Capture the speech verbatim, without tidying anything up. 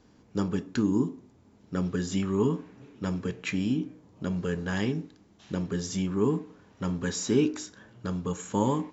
Number two, Number zero, Number three, Number nine, Number zero, Number six, Number four,